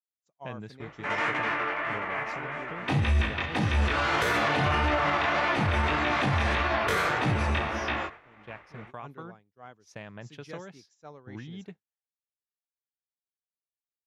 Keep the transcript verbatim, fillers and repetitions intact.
And this would be like the Velociraptor. Jackson Crawford, Sam Menchissaurus, Reed,